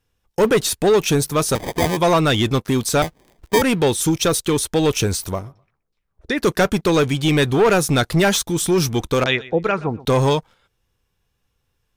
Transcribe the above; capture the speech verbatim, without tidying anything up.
Obeť spoločenstva sa vzťahovala na jednotlivca, ktorý bol súčasťou spoločenstva. V tejto kapitole vidíme dôraz na kňažskú službu, ktorá je obrazom toho,